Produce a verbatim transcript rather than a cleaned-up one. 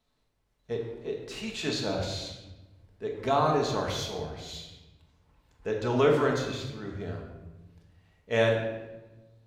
It, it teaches us that God is our source, that deliverance is through him. And